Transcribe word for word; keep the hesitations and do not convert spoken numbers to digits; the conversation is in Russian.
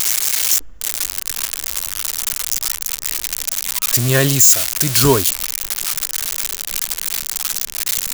Ты не Алиса, ты Джой.